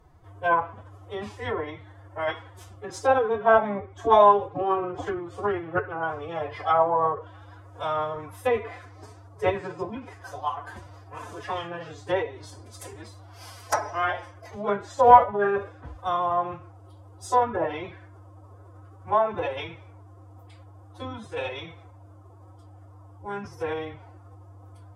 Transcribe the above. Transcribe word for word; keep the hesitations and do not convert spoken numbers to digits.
Now, in theory, right, instead of it having twelve, one, two, three written around the edge, our um, fake days of the week clock, which only measures days in this case, right, would start with um, Sunday, Monday, Tuesday, Wednesday,